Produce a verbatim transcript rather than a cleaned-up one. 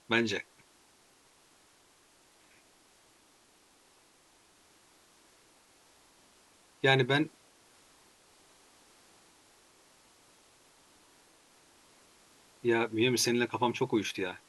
Bence. Yani ben ya Miami seninle kafam çok uyuştu ya.